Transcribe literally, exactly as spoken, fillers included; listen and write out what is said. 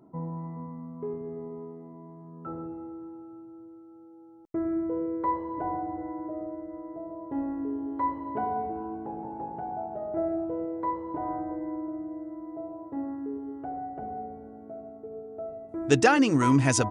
The dining room has a